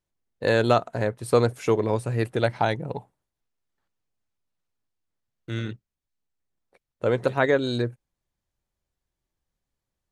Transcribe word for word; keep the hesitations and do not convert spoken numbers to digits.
آه لا، هي بتصنف في شغل اهو، سهلت لك حاجة اهو. امم طب انت الحاجة اللي